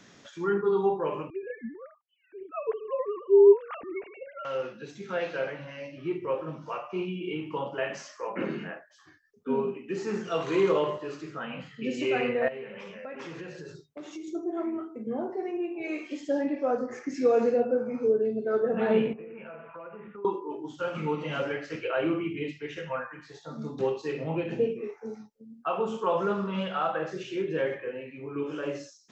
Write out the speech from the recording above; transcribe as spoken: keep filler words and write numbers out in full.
Student को तो वो प्रॉब्लम जस्टिफाई कर रहे हैं कि ये प्रॉब्लम वाकई एक कॉम्प्लेक्स प्रॉब्लम है, तो this is a way of justifying कि ये है या नहीं है। उस चीज को फिर हम इग्नोर करेंगे कि इस तरह के प्रोजेक्ट्स किसी और जगह पर भी हो रहे हैं, मतलब अगर हमारे प्रोजेक्ट तो उस तरह के होते हैं, अब लेट्स से कि IoT based patient monitoring system तो बहुत से होंगे नहीं। अब उस प्रॉब्लम में आप ऐसे शेड्स ऐड करें कि वो लोकलाइज